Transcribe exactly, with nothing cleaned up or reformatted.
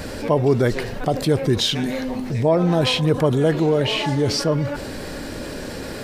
pobudek patriotycznych. Wolność, niepodległość są